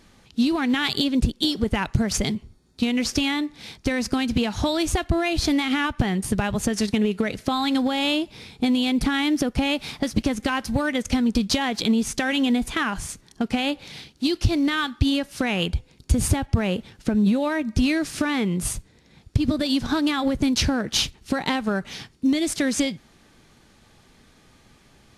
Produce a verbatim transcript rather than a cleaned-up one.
You are not even to eat with that person. Do you understand? There is going to be a holy separation that happens. The Bible says there's going to be a great falling away in the end times, okay? That's because God's word is coming to judge, and he's starting in his house, okay? You cannot be afraid to separate from your dear friends, people that you've hung out with in church forever, ministers that